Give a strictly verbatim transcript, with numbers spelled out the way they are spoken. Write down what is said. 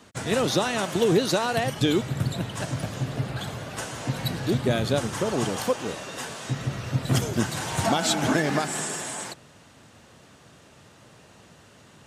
You know, Zion blew his out at Duke. Duke guys having trouble with their footwork. my, my